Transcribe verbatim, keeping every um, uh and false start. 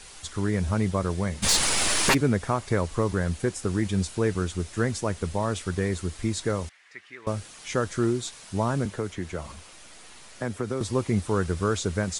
Korean honey butter wings. Even the cocktail program fits the region's flavors with drinks like the bars for days with pisco, tequila, chartreuse, lime and gochujang. And for those looking for a diverse event